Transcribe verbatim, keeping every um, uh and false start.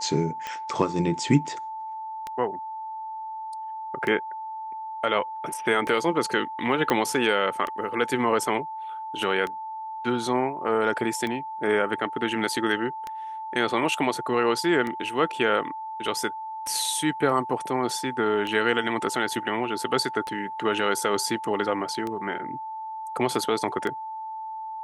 euh, trois années de suite. Wow. Ok. Alors, c'est intéressant parce que moi j'ai commencé il y a, enfin, relativement récemment, genre il y a deux ans, euh, la calisthénie, et avec un peu de gymnastique au début. Et en ce moment, je commence à courir aussi. Et je vois qu'il y a, genre, c'est super important aussi de gérer l'alimentation et les suppléments. Je sais pas si toi, tu dois gérer ça aussi pour les arts martiaux, mais comment ça se passe de ton côté?